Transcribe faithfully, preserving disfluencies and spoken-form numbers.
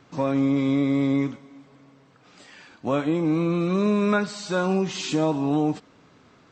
خير وإن مسه الشر